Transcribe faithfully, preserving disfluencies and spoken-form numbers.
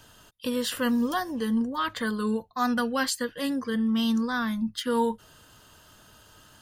It is from London Waterloo on the West of England Main Line to